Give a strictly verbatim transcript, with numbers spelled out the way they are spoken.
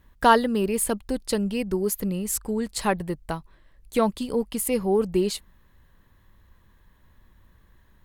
ਕੱਲ੍ਹ ਮੇਰੇ ਸਭ ਤੋਂ ਚੰਗੇ ਦੋਸਤ ਨੇ ਸਕੂਲ ਛੱਡ ਦਿੱਤਾ ਕਿਉਂਕਿ ਉਹ ਕਿਸੇ ਹੋਰ ਦੇਸ਼